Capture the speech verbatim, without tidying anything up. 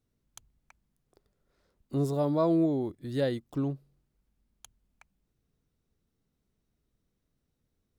Nzam ɓa n wo vyay kulung.